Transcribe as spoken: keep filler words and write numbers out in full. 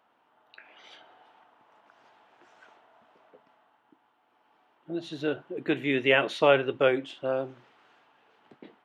And this is a, a good view of the outside of the boat. Um,